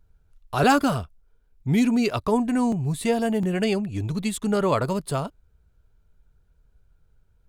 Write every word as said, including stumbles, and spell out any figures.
అలాగా! మీరు మీ ఎకౌంటును మూసేయాలనే నిర్ణయం ఎందుకు తీసుకున్నారో అడగవచ్చా?